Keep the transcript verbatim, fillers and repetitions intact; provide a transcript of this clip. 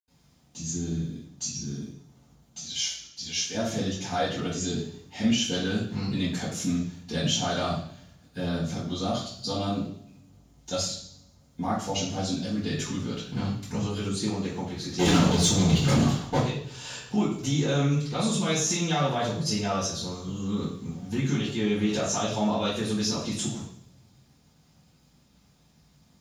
diese, diese, diese, diese Schwerfälligkeit oder diese Hemmschwelle mhm. in den Köpfen der Entscheider äh, verursacht, sondern dass Marktforschung quasi ein Everyday-Tool wird. Ja. Also Reduzierung der Komplexität genau. der Zugänglichkeit. Okay, cool. Die, ähm, lass uns mal jetzt zehn Jahre weiter, zehn Jahre ist jetzt so ein willkürlich gewählter Zeitraum, aber ich will so ein bisschen auf die Zukunft.